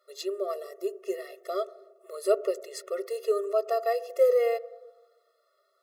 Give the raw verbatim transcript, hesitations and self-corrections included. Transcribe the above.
म्हजी मोलादीक गिरायकां म्हजो प्रतिस्पर्धी घेवन वता काय कितें रे?